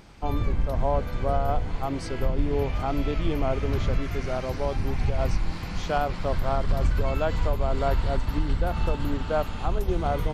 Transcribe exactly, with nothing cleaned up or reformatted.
اتحاد و همصدایی و همدلی مردم شریف زهرآباد بود که از شرق تا غرب، از دالک تا بلک، از لیردخ تا لیردخ همه مردم